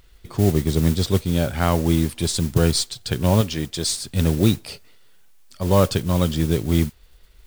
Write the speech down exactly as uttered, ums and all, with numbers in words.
Cool, because I mean, just looking at how we've just embraced technology just in a week, a lot of technology that we